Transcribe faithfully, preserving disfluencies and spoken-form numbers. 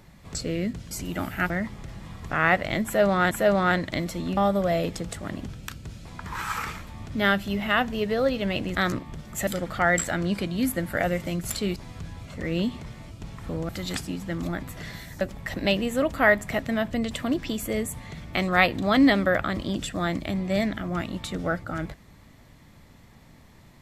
two, so you don't have her, five, and so on, so on, until you all the way to twenty. Now, if you have the ability to make these um, such little cards, um, you could use them for other things too. Three, four, to just use them once. So make these little cards, cut them up into twenty pieces, and write one number on each one, and then I want you to work on